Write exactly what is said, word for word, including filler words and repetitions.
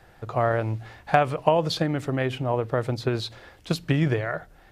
the car and have all the same information, all their preferences, just be there.